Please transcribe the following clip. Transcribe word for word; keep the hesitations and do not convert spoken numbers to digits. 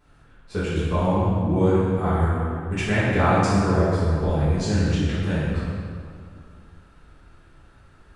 such as bone, wood, iron, which grant guidance and directs in applying his energy to things.